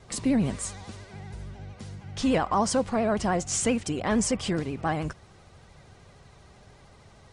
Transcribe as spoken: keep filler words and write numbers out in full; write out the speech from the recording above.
experience. Kia also prioritized safety and security by including